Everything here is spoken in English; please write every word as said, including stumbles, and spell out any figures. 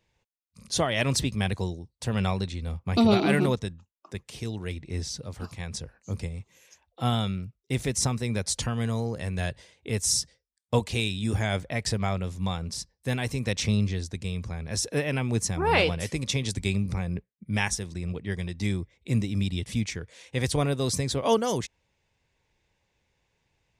Sorry, I don't speak medical terminology, no, Michael. Mm-hmm, I don't know what the, the kill rate is of her cancer, okay? Um, if it's something that's terminal and that it's, okay, you have X amount of months, then I think that changes the game plan. As, and I'm with Sam right. on that one. I think it changes the game plan massively in what you're going to do in the immediate future. If it's one of those things where, oh, no,